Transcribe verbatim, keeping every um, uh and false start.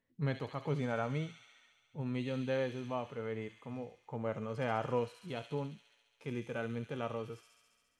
me toca cocinar a mí, un millón de veces voy a preferir como comer, no sé, arroz y atún, que literalmente el arroz es